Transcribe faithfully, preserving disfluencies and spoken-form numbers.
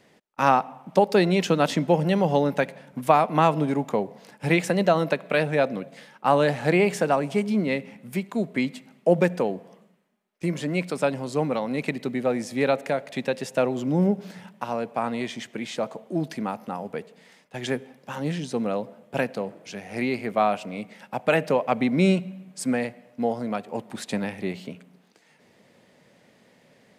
A toto je niečo, na čím Boh nemohol len tak mávnuť rukou. Hriech sa nedá len tak prehliadnúť, ale hriech sa dal jedine vykúpiť obetou. Tým, že niekto za neho zomrel. Niekedy to bývali zvieratka, ak čítate starú zmluvu, ale Pán Ježiš prišiel ako ultimátna obeť. Takže Pán Ježiš zomrel preto, že hriech je vážny a preto, aby my sme mohli mať odpustené hriechy.